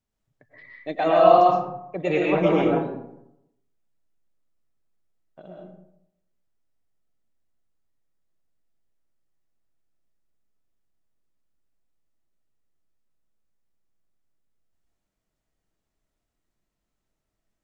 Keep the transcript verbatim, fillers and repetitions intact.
Ya, kalau kerja di rumah gimana? Eh,